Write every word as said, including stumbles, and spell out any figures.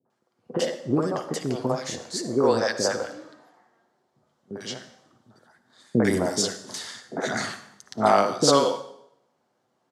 Okay, we're not taking questions. Go ahead, Seven. Sure. Thank you, Master. Uh, so,